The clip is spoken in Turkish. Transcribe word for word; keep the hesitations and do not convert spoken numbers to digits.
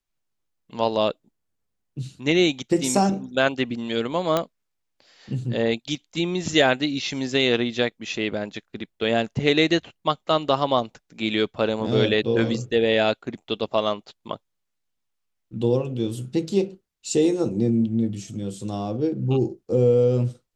Valla nereye Peki sen gittiğimizi ben de bilmiyorum ama e, gittiğimiz yerde işimize yarayacak bir şey bence kripto. Yani T L'de tutmaktan daha mantıklı geliyor paramı evet, böyle doğru. dövizde veya kriptoda falan tutmak. Doğru diyorsun. Peki şeyi ne, ne düşünüyorsun abi? Bu